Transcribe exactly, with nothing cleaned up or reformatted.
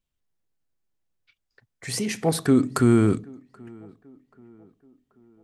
Tu sais, je pense que, que